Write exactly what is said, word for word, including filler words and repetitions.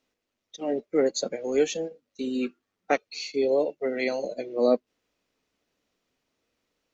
During the periods of evolution, the baculoviral envelope